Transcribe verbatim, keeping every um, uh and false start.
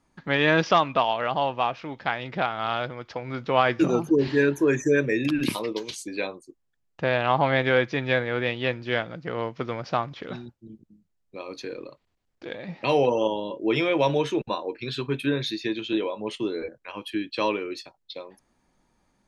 每天上岛，然后把树砍一砍啊，什么虫子抓一抓，是的，做一些做一些每日日常的东西这样子。对，然后后面就渐渐的有点厌倦了，就不怎么上去了。嗯，了解了。对，然后我我因为玩魔术嘛，我平时会去认识一些就是有玩魔术的人，然后去交流一下这样子。